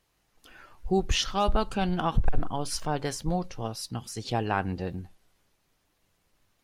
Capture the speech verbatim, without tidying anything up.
Hubschrauber können auch beim Ausfall des Motors noch sicher landen.